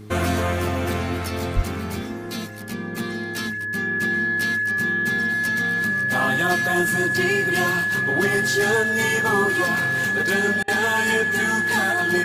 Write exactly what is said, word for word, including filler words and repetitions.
他要单词记不了，我也劝你不要，等下也不看。